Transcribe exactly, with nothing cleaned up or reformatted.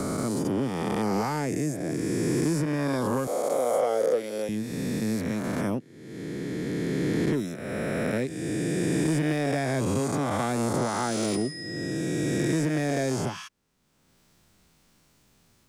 Why is this man at work? Right? This man that has built his body to a high level. This man that is